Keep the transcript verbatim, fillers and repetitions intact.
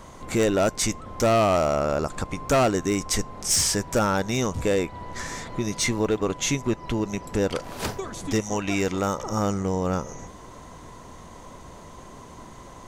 che è la città, la capitale dei Cesetani, ok? Quindi ci vorrebbero cinque turni per demolirla. Allora